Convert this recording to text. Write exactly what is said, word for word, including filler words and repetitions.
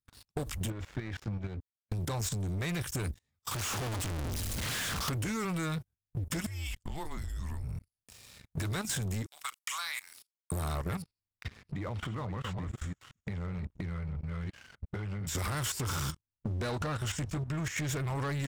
op de feestende en dansende menigte geschoten. Gedurende drie lange uren. De mensen die op het plein waren, die Amsterdammers, in hun, in hun neus, hun haastig bij elkaar gestipte blouses en oranje